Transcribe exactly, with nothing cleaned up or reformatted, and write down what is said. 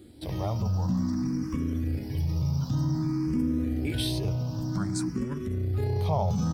around the world. Each sip brings warmth, calm,